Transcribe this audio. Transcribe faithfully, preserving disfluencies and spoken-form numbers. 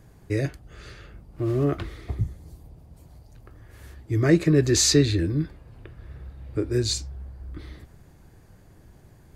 Yeah, all right. You're making a decision that there's